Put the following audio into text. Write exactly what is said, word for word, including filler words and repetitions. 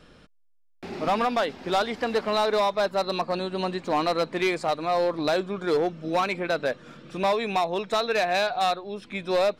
राम राम भाई, फिलहाल इस टाइम देखने लग रहे हो आप एच आर धमाका न्यूज मंजित चौहान रतरी के साथ में और लाइव जुड़ रहे हो बुआनी खेड़ा है। चुनावी माहौल चल रहा है और उसकी जो है